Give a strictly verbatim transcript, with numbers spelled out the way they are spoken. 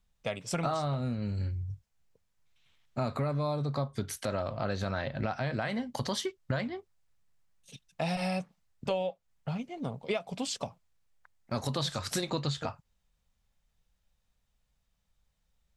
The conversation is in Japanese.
たりで、それも。ああ、うん。あ、クラブワールドカップっつったら、あれじゃない。らえ来年今年来年えー、っと、来年なのかいや、今年か。あ、今年か。普通に今年か。